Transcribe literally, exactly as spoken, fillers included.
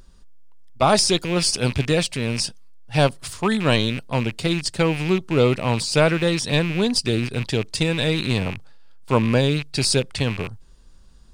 Bicyclists and pedestrians have free rein on the Cades Cove Loop Road on Saturdays and Wednesdays until ten a.m. from May to September.